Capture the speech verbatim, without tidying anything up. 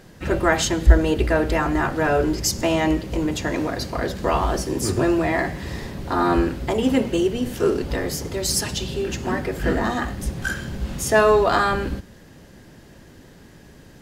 progression for me to go down that road and expand in maternity wear as far as bras and mm-hmm. swimwear, um, and even baby food. There's there's such a huge market for that. So. Um,